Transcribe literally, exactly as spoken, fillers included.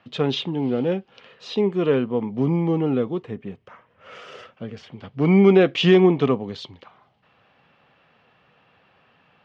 이천십육 년에 싱글 앨범 문문을 내고 데뷔했다. 알겠습니다. 문문의 비행운 들어보겠습니다.